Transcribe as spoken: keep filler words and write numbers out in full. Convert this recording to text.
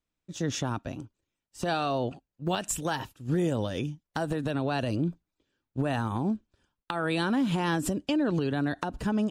furniture shopping. So what's left, really, other than a wedding? Well, Ariana has an interlude on her upcoming